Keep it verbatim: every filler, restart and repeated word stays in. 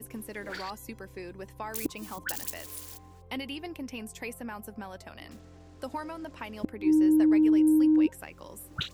is considered a raw superfood with far-reaching health benefits, and it even contains trace amounts of melatonin, the hormone the pineal produces that regulates sleep-wake cycles.